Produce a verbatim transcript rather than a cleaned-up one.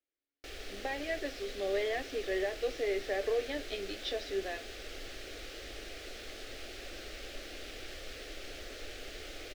Varias de sus novelas y relatos se desarrollan en dicha ciudad.